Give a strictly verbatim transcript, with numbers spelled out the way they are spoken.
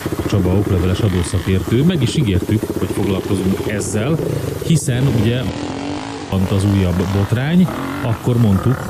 Csaba, okleveles adószakértő, meg is ígértük, hogy foglalkozunk ezzel, hiszen ugye pont az újabb botrány, akkor mondtuk,